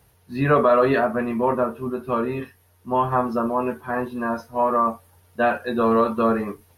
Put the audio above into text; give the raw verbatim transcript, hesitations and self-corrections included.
زیرا برای اولین بار در طول تاریخ ما همزمان پنج نسل‌ها را در ادارات داریم.